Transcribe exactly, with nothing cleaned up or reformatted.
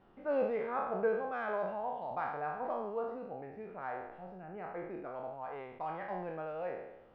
ตื่นดิครับผมเดินเข้ามารปภขอบัตรไปแล้วเขาต้องรู้ว่าชื่อผมเป็นชื่อใครเพราะฉะนั้นเนี่ยไปสืบจากรปภเองตอนนี้เอาเงินมาเลย